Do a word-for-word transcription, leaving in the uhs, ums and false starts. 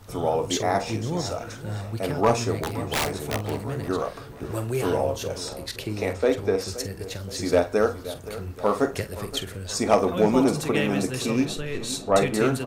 through all of the offshoots and such. No, and Russia will be rising up over in Europe when we through all of this. Can't fake this. See that there? Perfect. See how the woman is putting in the key right here?